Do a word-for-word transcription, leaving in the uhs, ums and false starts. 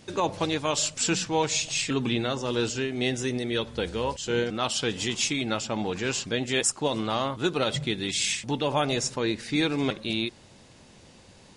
Ponieważ przyszłość Lublina zależy między innymi od tego, czy nasze dzieci i nasza młodzież będzie skłonna wybrać kiedyś budowanie swoich firm i